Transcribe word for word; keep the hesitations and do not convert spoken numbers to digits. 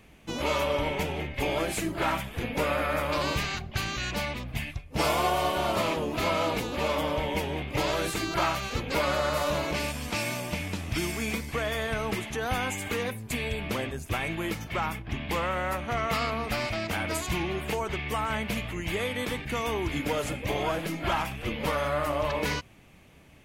Whoa, boys, you rock the world. Whoa, whoa, whoa, boys, you rock the world. Louis Braille was just fifteen when his language rocked the world. At a school for the blind, he created a code. He was a boy who rocked the world.